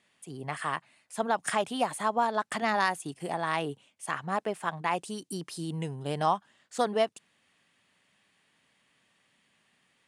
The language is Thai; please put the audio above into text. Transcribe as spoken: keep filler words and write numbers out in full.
สีนะคะสำหรับใครที่อยากทราบว่าลัคนาราศีคืออะไรสามารถไปฟังได้ที่ อี พี หนึ่งเลยเนาะส่วนเว็บ